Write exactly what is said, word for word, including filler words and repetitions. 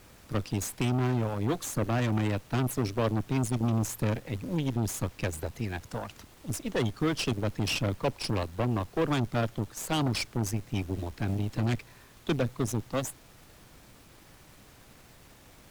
A kész témája a jogszabály, amelyet Táncos Barna pénzügyminiszter egy új időszak kezdetének tart. Az idei költségvetéssel kapcsolatban a kormánypártok számos pozitívumot említenek, többek között azt,